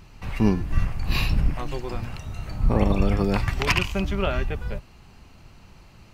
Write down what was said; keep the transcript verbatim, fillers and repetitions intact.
うん。あそこだね。ああ、なるほどね。ごじゅっセンチぐらい空いてっぺ。